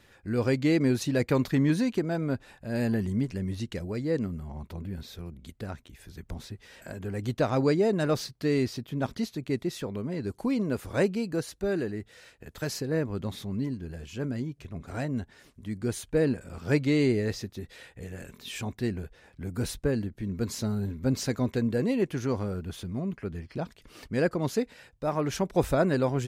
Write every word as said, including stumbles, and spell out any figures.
le reggae, mais aussi la country music et même à la limite la musique hawaïenne. On a entendu un solo de guitare qui faisait penser à de la guitare hawaïenne. Alors c'était, c'est une artiste qui a été surnommée The Queen of Reggae Gospel. Elle est très célèbre dans son île de la Jamaïque, donc reine du gospel reggae. Elle, c'était, elle a chanté le, le gospel depuis une bonne, une bonne cinquantaine d'années. Elle est toujours de ce monde, Claudel Clark. Mais elle a commencé par le chant profane. Elle enregistre